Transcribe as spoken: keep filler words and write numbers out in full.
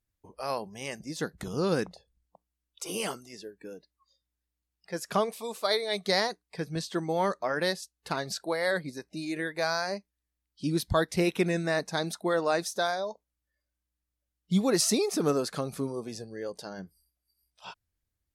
Oh, man, these are good. Damn, these are good. Because Kung Fu Fighting I get. Because Mister Moore, artist, Times Square, he's a theater guy. He was partaking in that Times Square lifestyle. You would have seen some of those Kung Fu movies in real time.